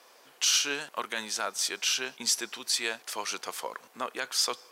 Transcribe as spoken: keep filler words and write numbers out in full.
trzy organizacje, trzy instytucje tworzy to forum. No, jak w